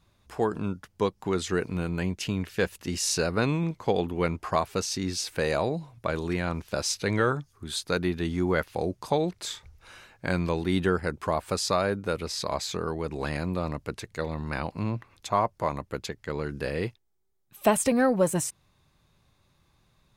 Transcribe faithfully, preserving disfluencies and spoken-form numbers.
important book was written in nineteen fifty-seven called When Prophecies Fail by Leon Festinger, who studied a U F O cult, and the leader had prophesied that a saucer would land on a particular mountain top on a particular day. Festinger was a